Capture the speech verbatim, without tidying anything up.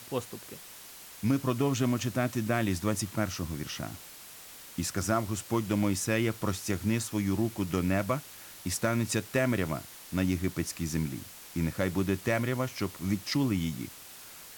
поступки. Ми продовжимо читати далі з двадцять першого вірша. «І сказав Господь до Мойсея, простягни свою руку до неба, і станеться темрява на єгипетській землі. І нехай буде темрява, щоб відчули її.